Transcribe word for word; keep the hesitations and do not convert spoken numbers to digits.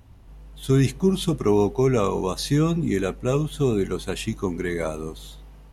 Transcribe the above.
Su discurso provocó la ovación y el aplauso de los allí congregados.